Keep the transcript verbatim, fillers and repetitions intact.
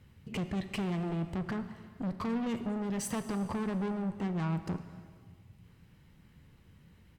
che perché all'epoca il colle non era stato ancora ben indagato.